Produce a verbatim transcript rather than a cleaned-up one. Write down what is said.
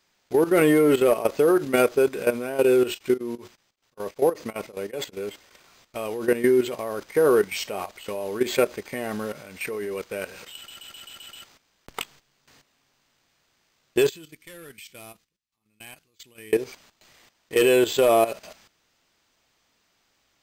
We're going to use a third method, and that is to, or a fourth method, I guess it is. Uh, we're going to use our carriage stop. So I'll reset the camera and show you what that is. This is the carriage stop on an Atlas lathe. It is uh,